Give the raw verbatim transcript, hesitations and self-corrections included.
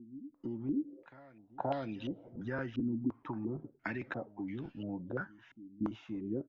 Ibi kandi byaje no gutuma areka uyu mwuga yishyirira